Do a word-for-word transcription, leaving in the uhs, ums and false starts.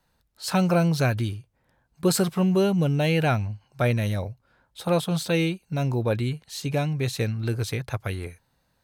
सांग्रां जा दि बोसोरफ्रोमबो मोन्नाय रां बायनायाव सरासनस्रायै नांगौबादि सिगां बेसेन लोगोसे थाफायो।